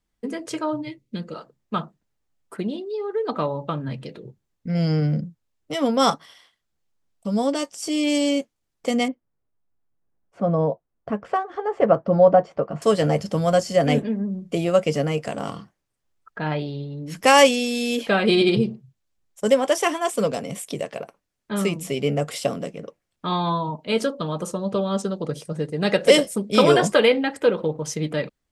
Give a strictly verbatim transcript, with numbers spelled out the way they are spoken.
全然違うね。なんか、まあ、国によるのかはわかんないけど。うん。でもまあ、友達ってね、その、たくさん話せば友達とか、そうじゃないと友達じゃないっうんうんうん。ていうわけじゃないから、深い。深い。深い。そう、でも私は話すのがね、好きだから、ついつうん。い連絡しちゃうんだけど。ああ、えーちょっとまたその友達のこと聞かせて。なんか、てか、え、その友達いいよ。と連絡取る方法知りたいわ。